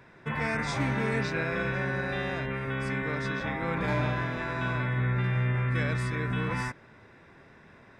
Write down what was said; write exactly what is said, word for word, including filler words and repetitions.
Quero te beijar, se gosta de olhar, quero ser você.